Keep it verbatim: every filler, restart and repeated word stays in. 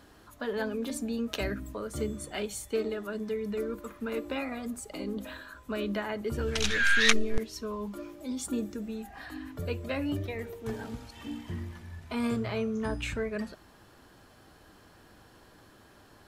Well, I'm just being careful since I still live under the roof of my parents and my dad is already a senior, so I just need to be like very careful now. And I'm not sure gonna